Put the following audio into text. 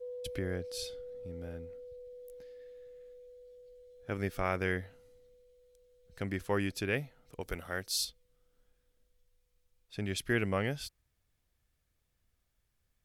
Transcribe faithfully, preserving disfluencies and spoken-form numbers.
spirits. Amen. Heavenly Father, we come before you today with open hearts. Send your Spirit among us.